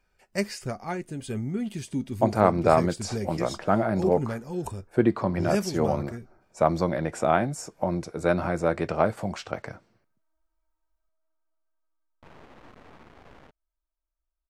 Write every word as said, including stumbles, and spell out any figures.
und haben damit unseren Klangeindruck für die Kombination Samsung N X eins und Sennheiser G drei Funkstrecke.